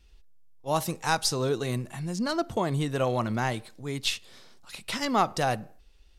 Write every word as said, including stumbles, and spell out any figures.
Well, I think absolutely. And, and there's another point here that I want to make, which like it came up, Dad,